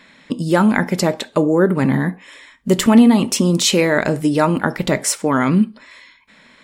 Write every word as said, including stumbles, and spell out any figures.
Young Architect Award winner, the twenty nineteen chair of the Young Architects Forum,